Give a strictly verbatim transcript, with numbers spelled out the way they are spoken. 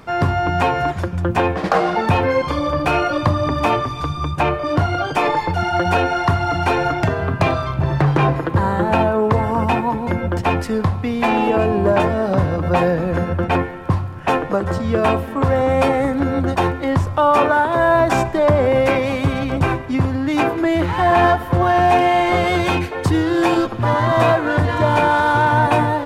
To be your lover, but your friend is all I stay. You leave me halfway to paradise.